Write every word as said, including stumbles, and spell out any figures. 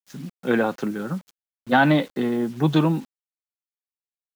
Öyle hatırlıyorum. Yani e, bu durum